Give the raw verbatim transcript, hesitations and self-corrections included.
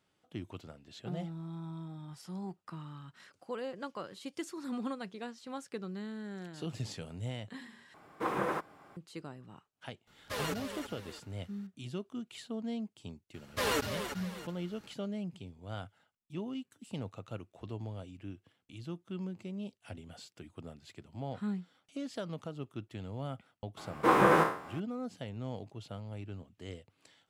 ということなんですよね。ああ、そうか。これなんか知ってそうなものな気がしますけどね。そうですよね。違いは、はい、もう一つはですね、うん、遺族基礎年金っていうのがありますね、うん、この遺族基礎年金は養育費のかかる子どもがいる遺族向けにありますということなんですけども、はい、A さんの家族っていうのは奥様じゅうななさいのお子さんがいるので、